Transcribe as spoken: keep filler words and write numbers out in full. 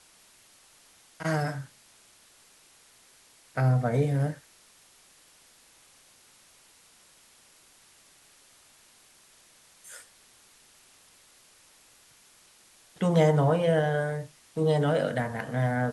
À, à vậy hả? Tôi nghe nói ờ, tôi nghe nói ở Đà Nẵng à,